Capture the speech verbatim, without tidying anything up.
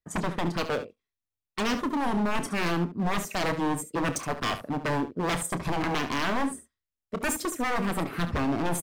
it's a different topic. And I could have more time, more strategies, it would take off and be less dependent on my hours. But this just really hasn't happened. And